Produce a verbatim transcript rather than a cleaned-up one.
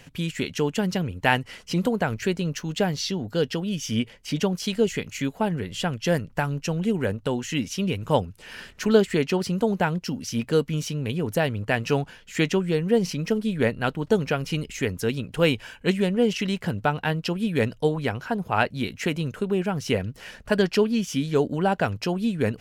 批雪州战将名单，行动党确定出战十五个州议席，其中七个选区换人上阵，当中六人都是新脸孔。除了雪州行动党主席戈宾辛没有在名单中，雪州原任行政议员拿督邓庄钦选择隐退，而原任雪里肯邦安州议员欧阳汉华也确定退位让贤。他的州议席由乌拉港州议员